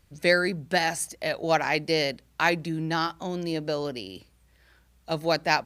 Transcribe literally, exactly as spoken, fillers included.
very best at what I did, I do not own the ability of what that